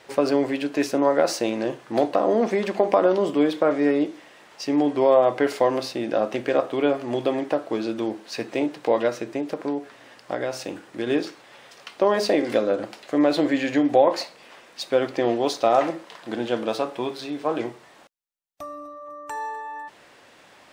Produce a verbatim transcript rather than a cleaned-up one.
Vou fazer um vídeo testando o H cem, né? Montar um vídeo comparando os dois para ver aí se mudou a performance, a temperatura muda muita coisa do setenta pro H setenta pro H cem, beleza? Então é isso aí, galera. Foi mais um vídeo de unboxing. Espero que tenham gostado. Um grande abraço a todos e valeu!